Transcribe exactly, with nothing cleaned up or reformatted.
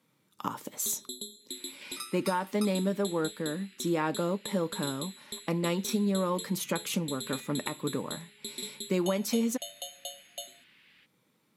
office. They got the name of the worker, Diego Pilco, a nineteen-year-old construction worker from Ecuador. They went to his